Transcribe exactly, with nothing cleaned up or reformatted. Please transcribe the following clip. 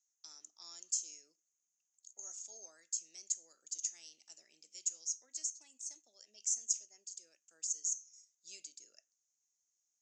um, on to or for to mentor or to train other individuals, or just plain simple, it makes sense for them to do it versus you to do it.